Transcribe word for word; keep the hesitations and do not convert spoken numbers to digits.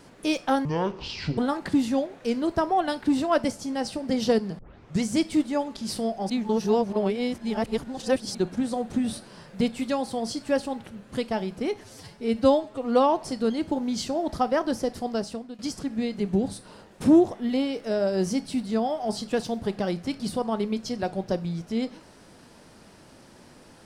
et un sur l'inclusion, et notamment l'inclusion à destination des jeunes. Des étudiants qui sont en de plus en plus d'étudiants sont en situation de précarité. Et donc, l'Ordre s'est donné pour mission, au travers de cette fondation, de distribuer des bourses pour les euh, étudiants en situation de précarité, qui soient dans les métiers de la comptabilité,